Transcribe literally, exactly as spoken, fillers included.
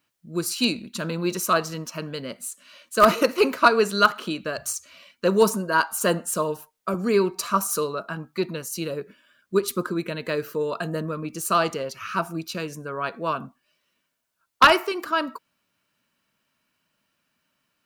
was huge. I mean, we decided in ten minutes. So I think I was lucky that there wasn't that sense of a real tussle and goodness, you know, which book are we going to go for? And then when we decided, have we chosen the right one? I think I'm